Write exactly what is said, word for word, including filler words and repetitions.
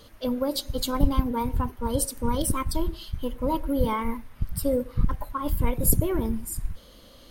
in which each ordinary went from place to place after he grew to acquire further experience.